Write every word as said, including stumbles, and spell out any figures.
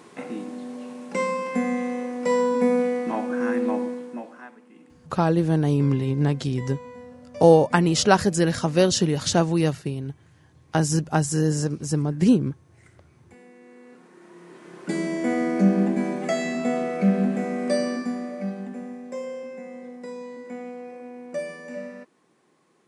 קל לי ונעים לי, נגיד. או אני אשלח את זה לחבר שלי, עכשיו הוא יבין. אז, אז זה, זה, זה מדהים.